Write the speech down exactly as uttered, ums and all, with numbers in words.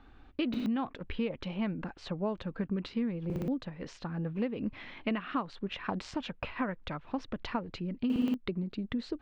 It did not appear to him that Sir Walter could materially alter his style of living in a house which had such a character of hospitality and ancient dignity to support.